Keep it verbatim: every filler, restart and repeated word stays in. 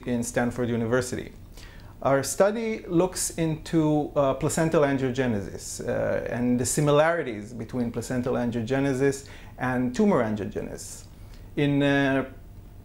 in Stanford University. Our study looks into uh, placental angiogenesis uh, and the similarities between placental angiogenesis and tumor angiogenesis. In uh,